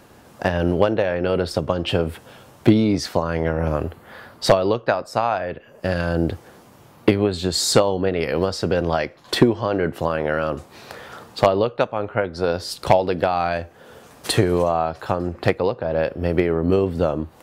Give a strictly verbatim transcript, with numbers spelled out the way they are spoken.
And one day I noticed a bunch of bees flying around. So I looked outside and it was just so many. It must have been like two hundred flying around. So I looked up on Craigslist, called a guy to uh, come take a look at it, maybe remove them.